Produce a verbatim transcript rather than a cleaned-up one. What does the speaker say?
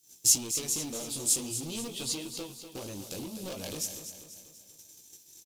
sigue creciendo, ahora son seis mil ochocientos cuarenta y un dólares.